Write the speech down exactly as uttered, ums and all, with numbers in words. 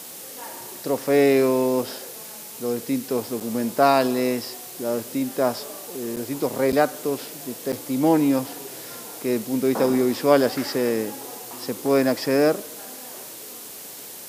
trofeos, los distintos documentales, las distintas, eh, los distintos relatos, testimonios que desde el punto de vista audiovisual así se, se pueden acceder.